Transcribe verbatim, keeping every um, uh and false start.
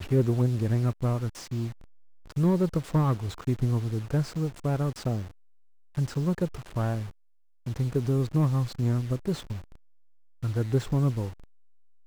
hear the wind getting up out at sea, to know that the fog was creeping over the desolate flat outside, and to look at the flag and think that there was no house near but this one, and that this one a boat.